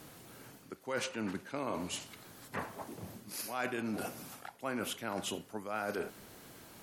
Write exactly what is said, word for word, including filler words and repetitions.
the question becomes, why didn't plaintiff's counsel provide it